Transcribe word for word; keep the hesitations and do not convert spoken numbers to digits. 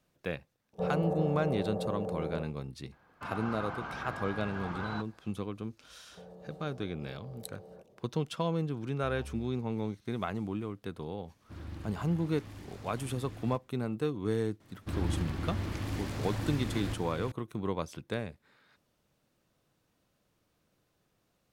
때 한국만 예전처럼 덜 가는 건지 다른 나라도 다 덜 가는 건지는 한번 분석을 좀 해봐야 되겠네요. 그러니까 보통 처음에 이제 우리나라에 중국인 관광객들이 많이 몰려올 때도 아니 한국에 와주셔서 고맙긴 한데 왜 이렇게 오십니까? 뭐 어떤 게 제일 좋아요? 그렇게 물어봤을 때